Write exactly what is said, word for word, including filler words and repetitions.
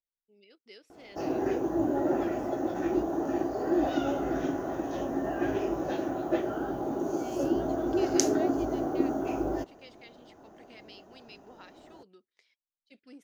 Meu Deus, será? Eu nunca vi isso não, viu. Gente, porque eu imagino que a o pão de queijo que a gente compra que é meio ruim, meio borrachudo, tipo em